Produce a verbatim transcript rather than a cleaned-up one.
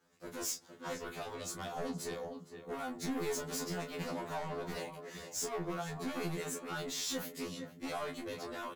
But this hyper-Calvinist might hold to. What I'm doing is I'm just attacking him or calling him a pig. So what I'm doing is I'm shifting the argument now.